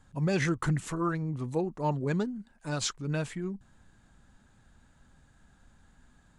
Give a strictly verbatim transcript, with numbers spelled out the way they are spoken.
"A measure conferring the vote on women?" asked the nephew.